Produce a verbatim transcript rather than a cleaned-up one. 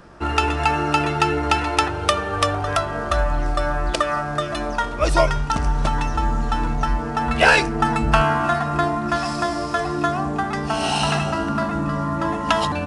어이소! 야이!